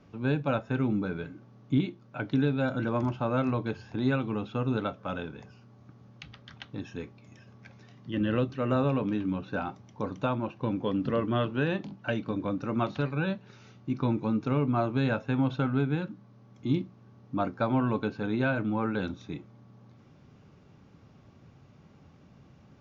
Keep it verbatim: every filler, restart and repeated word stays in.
B para hacer un bevel. Y aquí le, da, le vamos a dar lo que sería el grosor de las paredes. Es X. Y en el otro lado lo mismo, o sea, cortamos con control más B, ahí con control más R, y con control más B hacemos el bevel y marcamos lo que sería el mueble en sí.